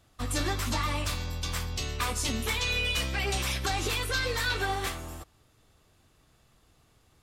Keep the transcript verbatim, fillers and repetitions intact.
To look right at you, baby, but here's my number.